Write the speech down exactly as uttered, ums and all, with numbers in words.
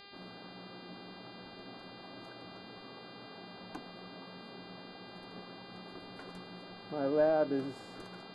My lab is